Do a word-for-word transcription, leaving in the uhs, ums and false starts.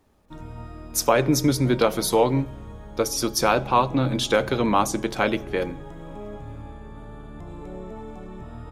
Zweitens müssen wir dafür sorgen, dass die Sozialpartner in stärkerem Maße beteiligt werden.